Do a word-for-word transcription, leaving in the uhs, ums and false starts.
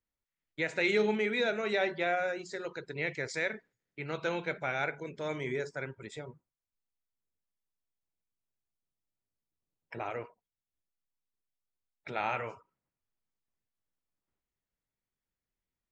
Y hasta ahí llegó mi vida, ¿no? Ya, ya hice lo que tenía que hacer y no tengo que pagar con toda mi vida estar en prisión. Claro, claro.